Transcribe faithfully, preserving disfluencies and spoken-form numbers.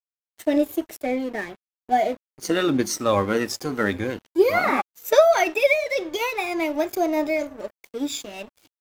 twenty-six thirty-nine. But it, it's a little bit slower, but it's still very good. Yeah. Wow. So I did it again, and I went to another location,